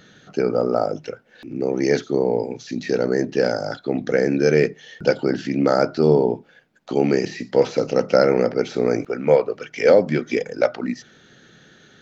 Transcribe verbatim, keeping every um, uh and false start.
o dall'altra. Non riesco sinceramente a comprendere da quel filmato come si possa trattare una persona in quel modo, perché è ovvio che la polizia